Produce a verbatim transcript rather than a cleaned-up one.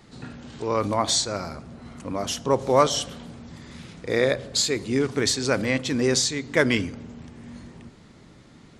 O, nossa, o nosso propósito é seguir precisamente nesse caminho.